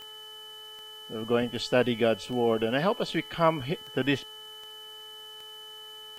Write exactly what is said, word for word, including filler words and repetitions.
We're going to study God's Word, and I hope as we come to this